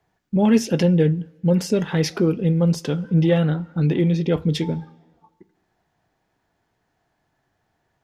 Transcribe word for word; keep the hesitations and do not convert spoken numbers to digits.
Morris attended Muenster High School in Muenster, Indiana and the University of Michigan.